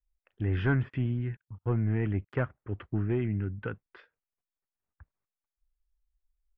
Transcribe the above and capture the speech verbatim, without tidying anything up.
Les jeunes filles remuaient les cartes pour trouver une dot.